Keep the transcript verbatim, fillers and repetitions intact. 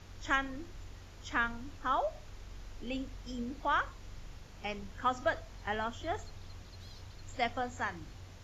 Chan Chang-Hao, Lin Yinhua, and Cuthbert Aloysius Stephenson.